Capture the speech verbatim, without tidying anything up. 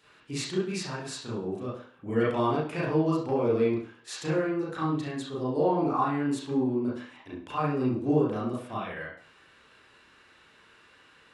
He stood beside a stove, whereupon a kettle was boiling, stirring the contents with a long iron spoon and piling wood on the fire.